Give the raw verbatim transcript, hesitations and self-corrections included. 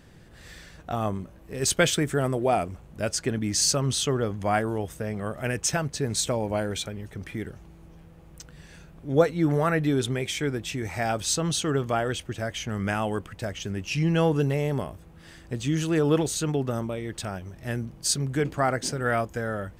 Um, especially if you're on the web, that's going to be some sort of viral thing or an attempt to install a virus on your computer. What you want to do is make sure that you have some sort of virus protection or malware protection that you know the name of. It's usually a little symbol down by your time, and some good products that are out there are